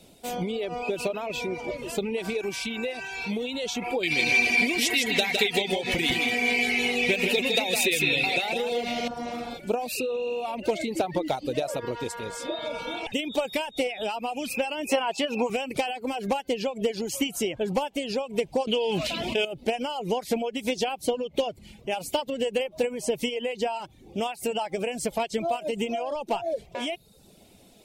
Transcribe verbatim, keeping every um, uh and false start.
Mie personal și să nu ne fie rușine mâine și poimâine. Nu știm dacă îi vom opri, pentru că nu dau semne, dar vreau să am conștiința împăcată, de asta protestez. Din păcate, am avut speranțe în acest guvern care acum își bate joc de justiție, își bate joc de codul penal, vor să modifice absolut tot. Iar statul de drept trebuie să fie legea noastră dacă vrem să facem parte din Europa. E